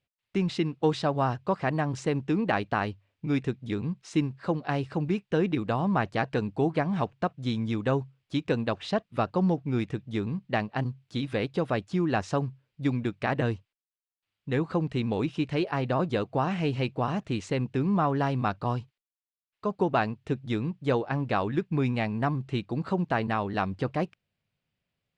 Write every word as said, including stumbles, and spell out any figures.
Tiên sinh Osawa có khả năng xem tướng đại tài, người thực dưỡng, xin không ai không biết tới điều đó mà chả cần cố gắng học tập gì nhiều đâu, chỉ cần đọc sách và có một người thực dưỡng đàn anh chỉ vẽ cho vài chiêu là xong, dùng được cả đời. Nếu không thì mỗi khi thấy ai đó dở quá hay hay quá thì xem tướng Mao Lai mà coi. Có cô bạn thực dưỡng giàu ăn gạo lứt mười ngàn năm thì cũng không tài nào làm cho cái